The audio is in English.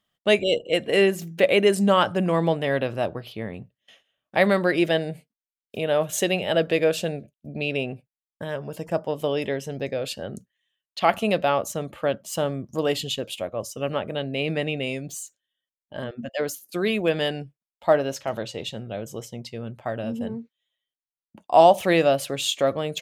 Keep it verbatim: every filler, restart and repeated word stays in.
Like, it it is v it is not the normal narrative that we're hearing. I remember even, you know, sitting at a Big Ocean meeting, um, with a couple of the leaders in Big Ocean, talking about some pre some relationship struggles, and I'm not gonna name any names, um, but there was three women part of this conversation that I was listening to and part of, and Mhm. all three of us were struggling